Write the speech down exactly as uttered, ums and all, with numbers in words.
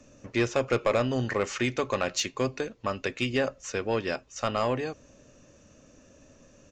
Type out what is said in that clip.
Empieza preparando un refrito con achicote, mantequilla, cebolla, zanahoria.